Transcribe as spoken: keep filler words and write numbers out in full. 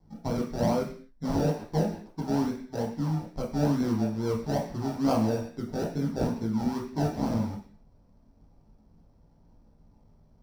I applied to Rostock för polisstationen att oljerover saker och glömma och det fått en kontinuerlig stockholm.